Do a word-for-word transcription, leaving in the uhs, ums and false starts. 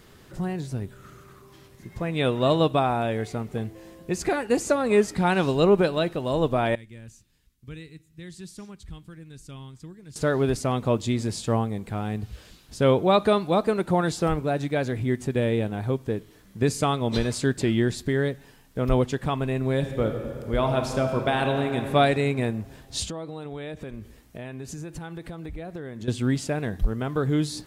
Playing just like playing you a lullaby or something. It's kind of, this song is kind of a little bit like a lullaby, I guess. But it, it's, there's just so much comfort in this song. So we're going to start with a song called Jesus Strong and Kind. So welcome, welcome to Cornerstone. I'm glad you guys are here today, and I hope that this song will minister to your spirit. Don't know what you're coming in with, but we all have stuff we're battling and fighting and struggling with, and, and this is a time to come together and just recenter. Remember who's